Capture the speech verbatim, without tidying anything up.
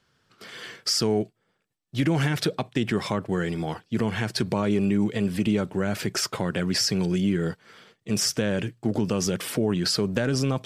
So you don't have to update your hardware anymore. You don't have to buy a new NVIDIA graphics card every single year. Instead, Google does that for you. So that is an up